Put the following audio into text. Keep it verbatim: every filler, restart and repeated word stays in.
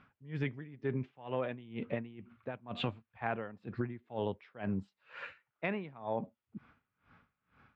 music really didn't follow any any that much of patterns. It really followed trends. Anyhow,